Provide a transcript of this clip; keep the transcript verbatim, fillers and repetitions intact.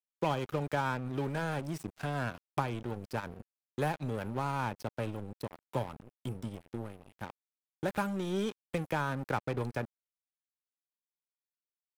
ปล่อยโครงการลูน่ายี่สิบห้าไปดวงจันทร์และเหมือนว่าจะไปลงจอดก่อนอินเดียด้วยนะครับและครั้งนี้เป็นการกลับไปดวงจันทร์